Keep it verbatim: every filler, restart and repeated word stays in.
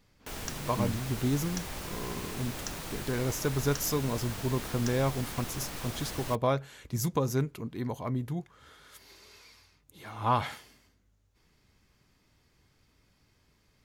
war er nie gewesen. Und der Rest der Besetzung, also Bruno Cremer und Franzis- Francisco Rabal, die super sind und eben auch Amidou. Ja.